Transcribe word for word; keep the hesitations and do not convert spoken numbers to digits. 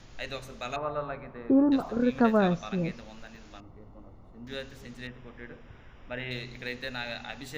అయితే ఒకసారి బల వల్ల లాగితే రికవర్ సింజు అయితే సెంచరీ అయితే కొట్టాడు. మరి ఇక్కడైతే నా అభిషేక్